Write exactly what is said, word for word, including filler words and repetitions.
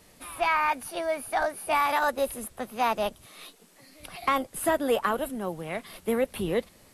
Sad. She was so sad. Oh, this is pathetic. And suddenly, out of nowhere, there appeared